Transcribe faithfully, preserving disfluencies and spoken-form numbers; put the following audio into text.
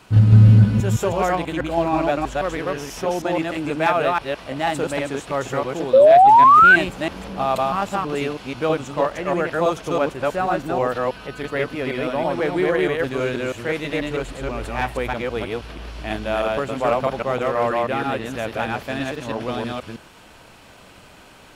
Just so hard to get going on about this car because there's so many things about it, and that just makes this car so cool. The fact that you can't uh, possibly build this car anywhere close to what it's selling for, it's a great deal. You know, the only way we were able to do it is trade it into us when it was halfway complete. And uh, the person bought a couple cars that were already done. I just have time to finish it, and we're willing enough to